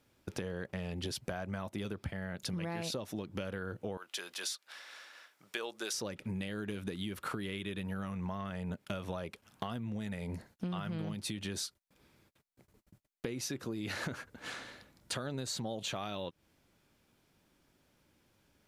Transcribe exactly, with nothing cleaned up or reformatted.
there and just badmouth the other parent to make right. yourself look better, or to just build this like narrative that you have created in your own mind of like, I'm winning. Mm-hmm. I'm going to just basically turn this small child